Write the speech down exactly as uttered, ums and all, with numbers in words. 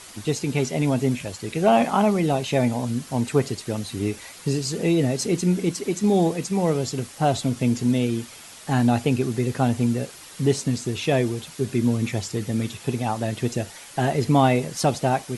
just in case anyone's interested, because I don't, I don't really like sharing it on, on Twitter, to be honest with you, because it's, you know, it's, it's, it's, it's more, it's more of a sort of personal thing to me. And I think it would be the kind of thing that listeners to the show would, would be more interested than me just putting it out there on Twitter. Uh, is my Substack, which